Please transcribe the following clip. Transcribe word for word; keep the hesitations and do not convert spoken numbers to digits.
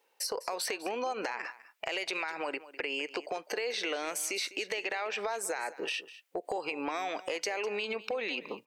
ao segundo andar. Ela é de mármore preto com três lances e degraus vazados. O corrimão é de alumínio polido.